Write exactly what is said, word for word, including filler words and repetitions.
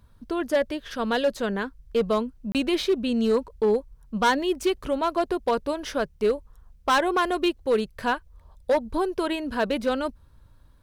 আন্তর্জাতিক সমালোচনা এবং বিদেশী বিনিয়োগ ও বাণিজ্যে ক্রমাগত পতন সত্ত্বেও পারমাণবিক পরীক্ষা অভ্যন্তরীণভাবে জনপ্রিয়।